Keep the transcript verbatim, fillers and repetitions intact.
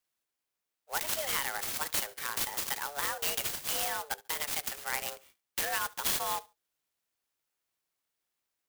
What if you had a reflection process that allowed you to feel the benefits of writing throughout the whole